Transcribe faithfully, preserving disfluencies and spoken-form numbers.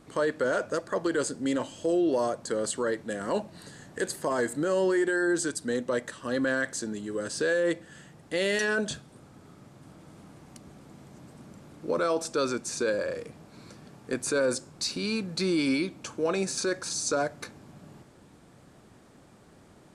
pipette. That probably doesn't mean a whole lot to us right now. It's five milliliters, it's made by Kymax in the U S A, and what else does it say? It says T D twenty-six sec